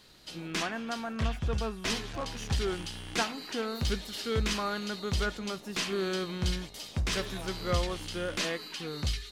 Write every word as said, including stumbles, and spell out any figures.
Mein Name hast du aber super gestöhnt. Danke. Findest du schön meine Bewertung, lass dich wirben. Ich hab die sogar aus der Ecke.